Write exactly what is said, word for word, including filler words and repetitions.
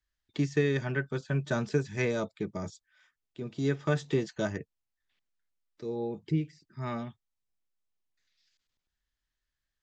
कि से hundred percent chances है आपके पास, क्योंकि ये फर्स्ट स्टेज का है। तो ठीक हाँ,